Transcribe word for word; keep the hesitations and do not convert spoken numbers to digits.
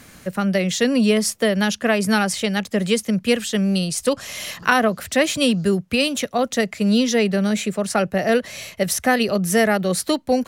Foundation jest, nasz kraj znalazł się na czterdziestym pierwszym miejscu, a rok wcześniej był pięć oczek niżej, donosi forsal kropka p l. W skali od zera do stu punktów